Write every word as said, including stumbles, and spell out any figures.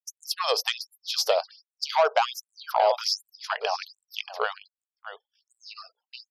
it's one of those things. It's just a it's a hard balance. All this right now, like, through through